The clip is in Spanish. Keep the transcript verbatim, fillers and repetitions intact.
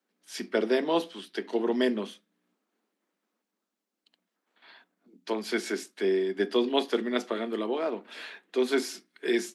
Si perdemos, pues te cobro menos. Entonces, este, de todos modos terminas pagando el abogado. Entonces, es,